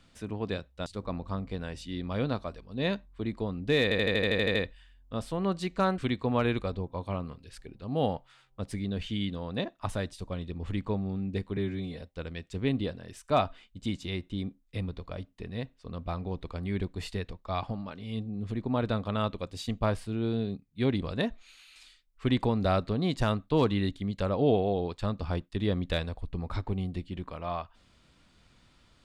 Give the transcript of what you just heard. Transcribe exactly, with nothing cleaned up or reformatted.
するほどやった人とかも関係ないし、真夜中でもね振り込んで、まあ、その時間振り込まれるかどうかわからんのですけれども、まあ、次の日のね朝一とかにでも振り込んでくれるんやったらめっちゃ便利やないですか。いちいち エーティーエム とか行ってねその番号とか入力してとか、ほんまに振り込まれたんかなとかって心配するよりはね、振り込んだ後にちゃんと履歴見たらおうおうちゃんと入ってるやみたいなことも確認できるから、